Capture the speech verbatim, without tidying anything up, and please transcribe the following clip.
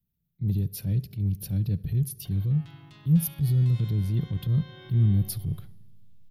Mit der Zeit ging die Zahl der Pelztiere, insbesondere der Seeotter, immer mehr zurück.